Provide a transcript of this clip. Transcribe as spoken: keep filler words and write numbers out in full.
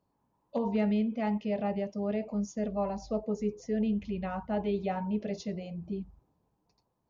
Ovviamente anche il radiatore conservò la sua posizione inclinata degli anni precedenti.